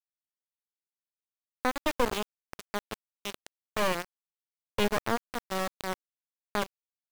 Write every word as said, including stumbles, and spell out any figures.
They were also known as